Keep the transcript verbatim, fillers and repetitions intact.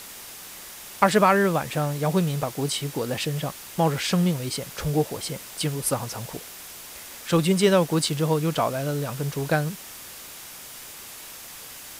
二十八日晚上，杨惠敏把国旗裹在身上，冒着生命危险冲过火线，进入四行仓库。守军接到国旗之后，又找来了两根竹竿，